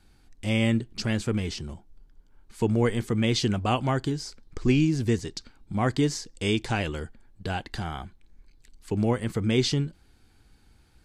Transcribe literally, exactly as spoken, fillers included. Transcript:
and transformational. For more information about Marcus, please visit marcus a kyler dot com. For more information